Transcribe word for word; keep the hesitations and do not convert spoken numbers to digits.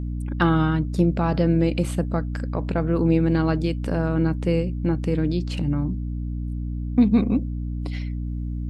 A tím pádem my i se pak opravdu umíme naladit na ty, na ty rodiče, no. Mm-hmm.